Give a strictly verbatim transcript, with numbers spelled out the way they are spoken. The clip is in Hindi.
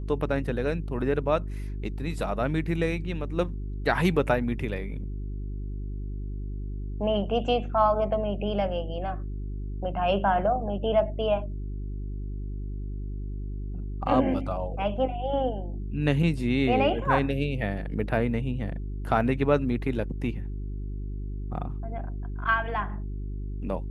तो पता नहीं चलेगा, थोड़ी देर बाद इतनी ज्यादा मीठी लगेगी, मतलब क्या ही बताए मीठी लगेगी। मीठी चीज खाओगे तो मीठी लगेगी ना, मिठाई खा लो मीठी लगती है। आप बताओ। है कि नहीं? नहीं जी, ये नहीं मिठाई नहीं है, मिठाई नहीं है, खाने के बाद मीठी लगती है। हाँ। आंवला। नो।